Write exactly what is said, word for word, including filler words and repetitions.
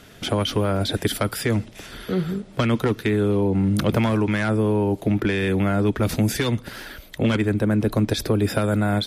ou a súa satisfacción. Uh-huh. Bueno, creo que o, o tema do lumeado cumple unha dupla función, unha evidentemente contextualizada nas